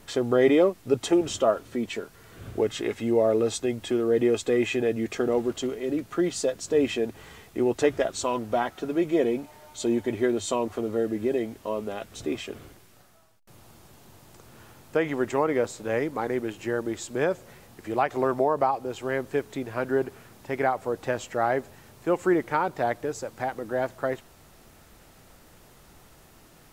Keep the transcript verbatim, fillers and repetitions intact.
X M radio, the Tune Start feature, which if you are listening to the radio station and you turn over to any preset station, it will take that song back to the beginning so you can hear the song from the very beginning on that station. Thank you for joining us today. My name is Jeremy Smith. If you'd like to learn more about this Ram fifteen hundred, take it out for a test drive, feel free to contact us at Pat McGrath Christ